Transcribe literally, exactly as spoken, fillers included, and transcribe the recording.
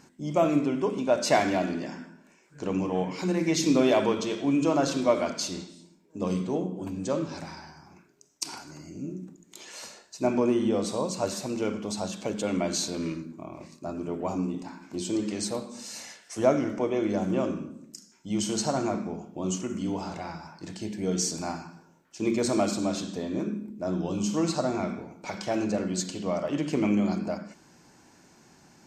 이방인들도 이같이 아니하느냐? 그러므로 하늘에 계신 너희 아버지의 온전하심과 같이 너희도 온전하라. 아멘. 지난번에 이어서 사십삼 절부터 사십팔 절 말씀 어, 나누려고 합니다. 예수님께서 구약율법에 의하면 이웃을 사랑하고 원수를 미워하라 이렇게 되어 있으나 주님께서 말씀하실 때에는 나는 원수를 사랑하고 박해하는 자를 위해서 기도하라 이렇게 명령한다.